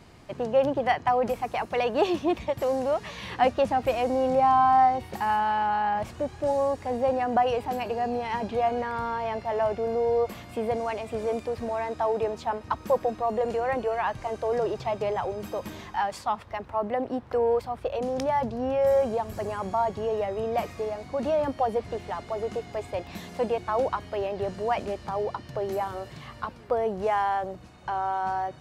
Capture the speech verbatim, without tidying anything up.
Tiga ni kita tak tahu dia sakit apa lagi. Kita tunggu. Okey, sampai Emilia, uh, sepupu, cousin yang baik sangat dengan Mia Adriana, yang kalau dulu season one dan season two semua orang tahu dia macam apa pun problem dia orang, dia orang akan tolong each other lah untuk uh, solvekan problem itu. Sophie Emilia, dia yang penyabar, dia yang relax, dia yang cool, dia yang positif lah, positive person. So dia tahu apa yang dia buat, dia tahu apa yang apa yang uh,